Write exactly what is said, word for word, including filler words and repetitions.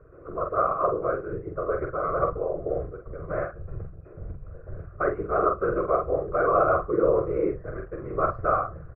またアドバイスいただけたらなと思うんですけどね。はい、いかがだったでしょうか。今回は落葉に攻めてみました。